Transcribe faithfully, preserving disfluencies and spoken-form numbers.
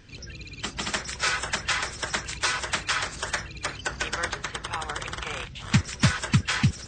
Emergency power engaged.